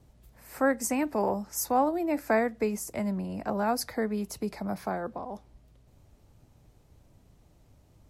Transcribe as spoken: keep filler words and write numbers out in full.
For example, swallowing a fire-based enemy allows Kirby to become a fireball.